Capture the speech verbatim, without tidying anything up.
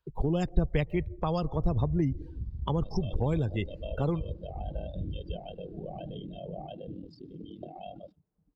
খোলা একটা প্যাকেট পাওয়ার কথা ভাবলেই আমার খুব ভয় লাগে, কারণ